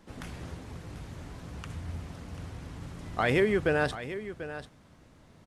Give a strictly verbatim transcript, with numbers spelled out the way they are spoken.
I hear you've been asked. I hear you've been asked.